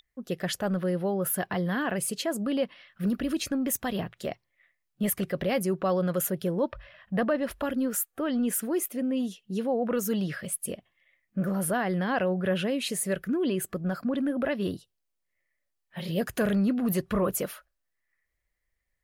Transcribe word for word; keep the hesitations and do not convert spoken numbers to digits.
Руки, каштановые волосы Аль-Наара сейчас были в непривычном беспорядке. Несколько прядей упало на высокий лоб, добавив парню столь несвойственной его образу лихости. Глаза Аль-Наара угрожающе сверкнули из-под нахмуренных бровей. «Ректор не будет против».